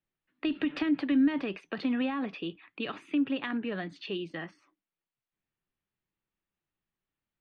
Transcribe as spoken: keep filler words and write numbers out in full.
They pretend to be medics, but in reality, they are simply ambulance chasers.